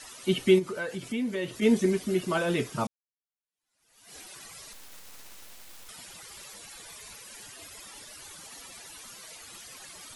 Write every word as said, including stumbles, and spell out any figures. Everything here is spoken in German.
Ich bin, äh, ich bin, wer ich bin, Sie müssen mich mal erlebt haben.